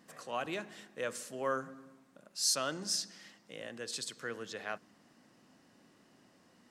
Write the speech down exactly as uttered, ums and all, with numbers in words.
Claudia. They have four uh, sons, and it's just a privilege to have them.